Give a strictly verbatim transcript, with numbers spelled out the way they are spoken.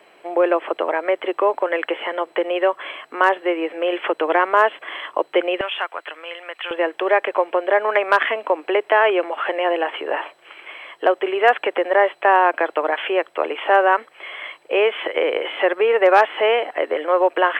un vuelo fotogramétrico con el que se han obtenido más de diez mil fotogramas obtenidos a cuatro mil metros de altura que compondrán una imagen completa y homogénea de la ciudad. La utilidad que tendrá esta cartografía actualizada es eh, servir de base del nuevo Plan